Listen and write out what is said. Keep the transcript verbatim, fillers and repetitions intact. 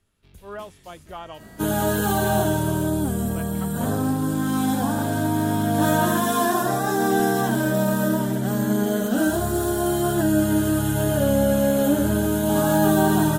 Or else, by God, I'll let come